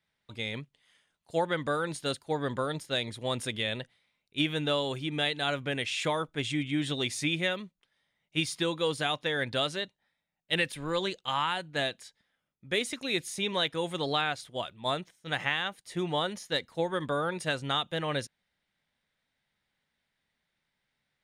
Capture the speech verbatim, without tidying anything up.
game. Corbin Burnes does Corbin Burnes things once again. Even though he might not have been as sharp as you usually see him, he still goes out there and does it. And it's really odd that basically it seemed like over the last, what, month and a half, two months, that Corbin Burnes has not been on his